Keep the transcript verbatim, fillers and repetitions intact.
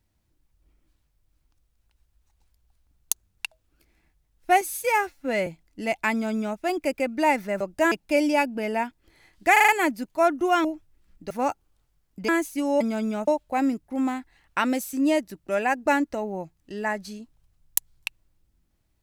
Ƒe sia ƒe le anyɔnyɔ ƒe ŋkeke blaeve-vɔ-gã ɖekɛlia gbe la, Ghana dukɔ ɖoa ŋku dɔvɔ ɖeka siwo anyɔnyɔ ƒe Kwame Nkrumah, ame si nye dukplɔla gbãtɔ wɔ la dzi.